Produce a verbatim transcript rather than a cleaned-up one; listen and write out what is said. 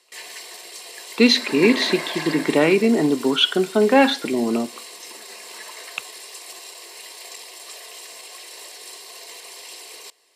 Diskear sykje we de greiden en de bosken fan Gasterlân op.